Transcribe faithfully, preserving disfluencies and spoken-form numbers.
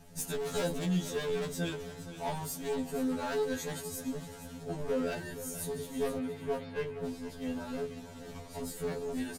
İşte burada wenig Leute auswählen können, eine der schlechtesten. Oh, jetzt soll ich wieder mit überdenken konzentrieren, alle. Sonst können wir das